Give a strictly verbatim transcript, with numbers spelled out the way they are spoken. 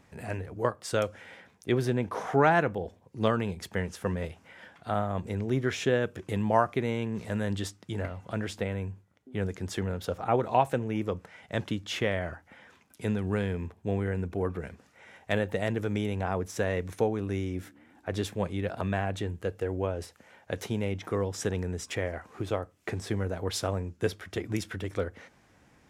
and it worked. So it was an incredible learning experience for me um, in leadership, in marketing, and then just, you know, understanding, you know, the consumer themselves. I would often leave an empty chair in the room when we were in the boardroom. And at the end of a meeting, I would say, before we leave, I just want you to imagine that there was a teenage girl sitting in this chair who's our consumer that we're selling this partic- these particular